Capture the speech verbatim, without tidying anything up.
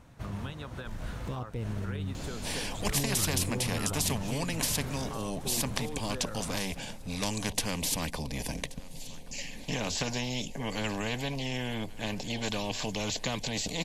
What are the assessment here? Is this a warning signal or simply part of a longer-term cycle, do you think? Yeah, so the uh, revenue and EBITDA for those companies